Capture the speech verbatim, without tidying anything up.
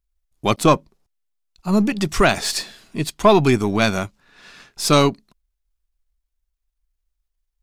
What's up? I'm a bit depressed. It's probably the weather. So